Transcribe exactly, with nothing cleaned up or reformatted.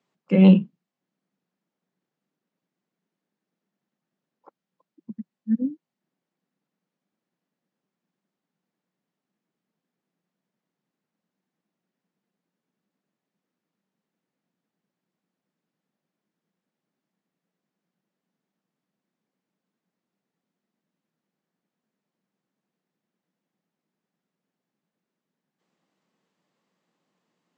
Okey. Ujú.